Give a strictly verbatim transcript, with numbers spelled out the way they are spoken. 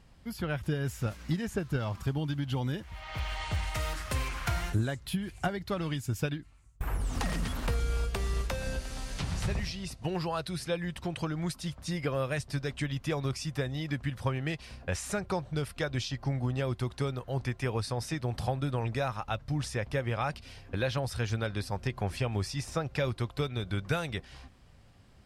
Sur R T S, il est sept heures, très bon début de journée. L'actu avec toi Loris, salut. Salut Gis, bonjour à tous. La lutte contre le moustique tigre reste d'actualité en Occitanie. Depuis le premier mai, cinquante-neuf cas de chikungunya autochtones ont été recensés, dont trente-deux dans le Gard, à Pouls et à Caveyrac. L'agence régionale de santé confirme aussi cinq cas autochtones de dengue.